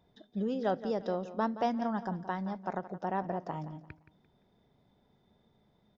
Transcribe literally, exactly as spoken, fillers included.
Lluís el Pietós va emprendre una campanya per recuperar Bretanya.